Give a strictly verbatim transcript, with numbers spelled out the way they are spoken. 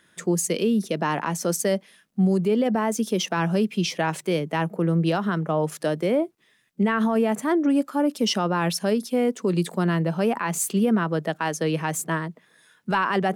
توسعه‌ای که بر اساس مدل بعضی کشورهای پیشرفته در کلمبیا هم راه افتاده، نهایتاً روی کار کشاورزهایی که تولید کننده های اصلی مواد غذایی هستند و البته